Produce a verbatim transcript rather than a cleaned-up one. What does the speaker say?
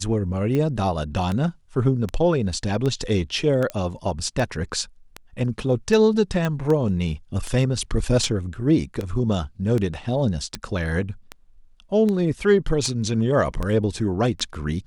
were Maria dalla Donna, for whom Napoleon established a chair of obstetrics, and Clotilde Tambroni, a famous professor of Greek, of whom a noted Hellenist declared, "Only three persons in Europe are able to write Greek,